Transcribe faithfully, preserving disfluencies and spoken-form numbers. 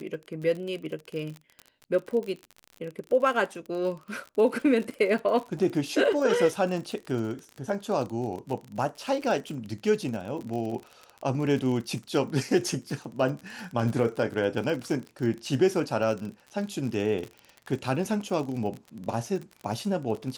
이렇게 몇 입 이렇게 몇 포기 이렇게 뽑아가지고 먹으면 돼요. 근데 그 슈퍼에서 사는 채, 그, 그 상추하고 뭐 맛 차이가 좀 느껴지나요? 뭐 아무래도 직접 직접 만, 만들었다 그래야 되나? 무슨 그 집에서 자란 상추인데 그 다른 상추하고 뭐 맛에 맛이나 뭐 어떤